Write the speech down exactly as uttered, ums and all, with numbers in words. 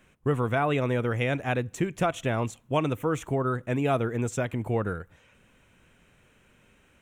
River Valley, on the other hand, added two touchdowns, one in the first quarter and the other in the second quarter.